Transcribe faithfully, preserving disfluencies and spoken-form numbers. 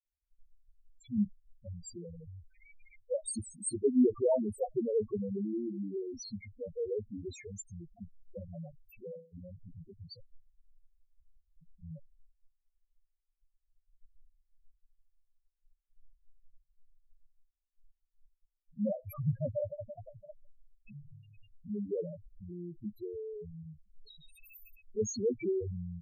Si, c'est pas du d'accord, mais fortement recommandé, et si tu fais un palette, les assurances, tu les prends vraiment, tu as un petit peu comme ça. Non. Donc voilà, écoute, c'est vrai que